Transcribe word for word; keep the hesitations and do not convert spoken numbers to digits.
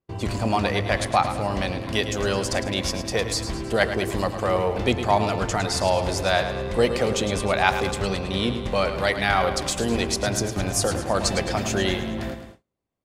You can come onto Apex platform and get drills, techniques, and tips directly from a pro. The big problem that we're trying to solve is that great coaching is what athletes really need, but right now it's extremely expensive, and in certain parts of the country